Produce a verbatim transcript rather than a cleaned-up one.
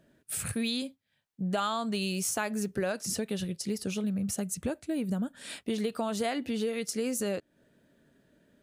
fruits dans des sacs Ziploc. C'est sûr que je réutilise toujours les mêmes sacs Ziploc, là, évidemment. Puis je les congèle, puis je les réutilise... Euh,